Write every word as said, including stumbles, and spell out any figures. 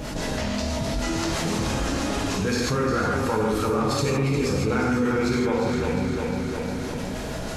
This program follows the last ten years of Land Rover Robotic.